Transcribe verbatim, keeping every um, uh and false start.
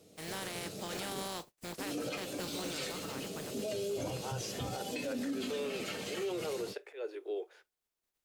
옛날에 번역 공사했을 때 본 영상은 아니거든요. 아, 그건 동영상으로 시작해가지고